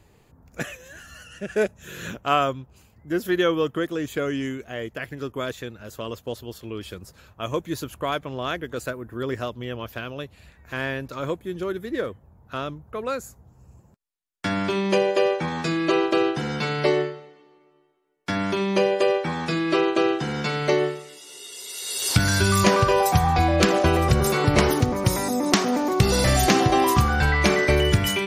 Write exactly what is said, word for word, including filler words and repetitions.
um, this video will quickly show you a technical question as well as possible solutions. I hope you subscribe and like, because that would really help me and my family. And I hope you enjoy the video. Um, God bless.